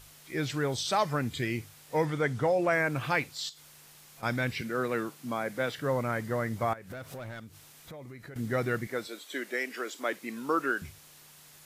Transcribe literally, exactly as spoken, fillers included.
Israel's sovereignty over the Golan Heights. I mentioned earlier, my best girl and I going by Bethlehem, told we couldn't go there because it's too dangerous, might be murdered.